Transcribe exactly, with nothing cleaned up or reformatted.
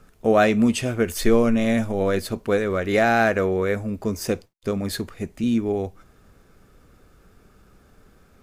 o hay muchas versiones, o eso puede variar, o es un concepto muy subjetivo.